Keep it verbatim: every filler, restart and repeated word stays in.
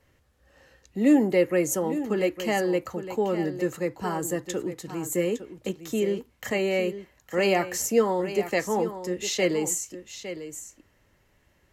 L'une des raisons pour lesquelles les concours ne devraient pas être utilisés est qu'ils créent réactions différentes chez les